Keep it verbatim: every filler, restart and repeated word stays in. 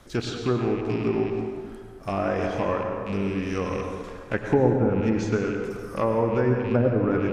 Just scribbled a little, I heart New York. I called him, he said, oh, they met already.